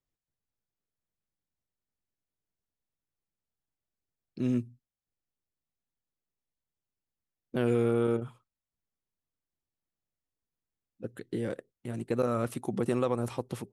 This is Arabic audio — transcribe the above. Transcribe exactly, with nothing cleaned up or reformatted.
امم أه... ده ك- يع- يعني كده في كوبايتين لبن هيتحطوا في